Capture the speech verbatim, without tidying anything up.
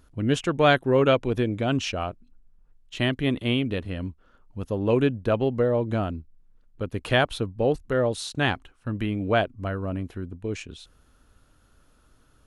When Mister Black rode up within gunshot, Champion aimed at him with a loaded double-barrel gun, but the caps of both barrels snapped from being wet by running through the bushes.